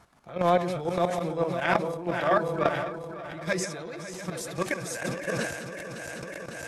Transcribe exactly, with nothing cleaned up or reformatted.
I don't know, I just woke up from a little nap, it was a little dark, but are you guys silly? I'm still gonna send it.